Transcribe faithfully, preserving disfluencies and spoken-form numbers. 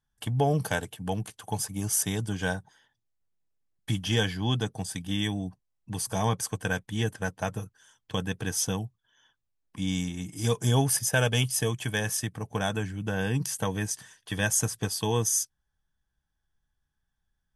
Que bom, cara, que bom que tu conseguiu cedo já pedir ajuda, conseguiu buscar uma psicoterapia, tratar da tua depressão. E eu, eu, sinceramente, se eu tivesse procurado ajuda antes, talvez tivesse essas pessoas